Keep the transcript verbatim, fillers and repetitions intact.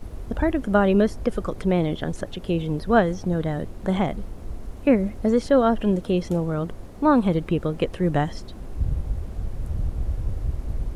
The part of the body most difficult to manage on such occasions was, no doubt, the head. Here, as is so often the case in the world, long-headed people get through best.